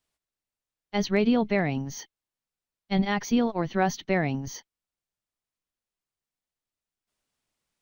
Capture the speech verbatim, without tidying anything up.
as radial bearings and axial or thrust bearings.